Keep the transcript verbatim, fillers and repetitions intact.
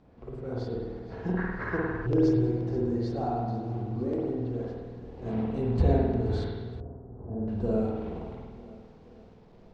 Professor, listening to the sounds of great interest and intentness, and uh,